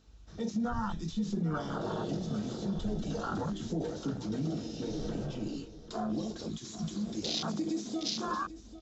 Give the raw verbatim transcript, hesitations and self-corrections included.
It's not. It's just a new app. It's Zootopia. March fourth, rated G. Welcome to Zootopia. I think it's so fun.